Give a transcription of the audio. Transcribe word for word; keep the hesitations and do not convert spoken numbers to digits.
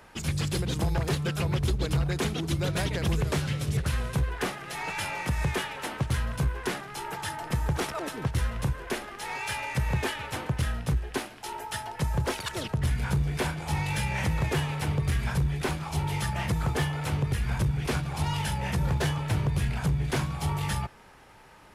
Just give me just one more hit, they're coming through, and now they do do that like it was.